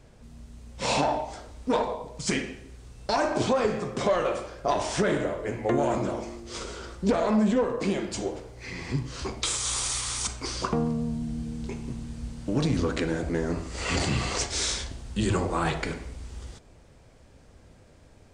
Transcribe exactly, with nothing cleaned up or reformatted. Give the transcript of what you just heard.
Oh, well, see, I played the part of Alfredo in Milano. Yeah, on the European tour. What are you looking at, man? You don't like it.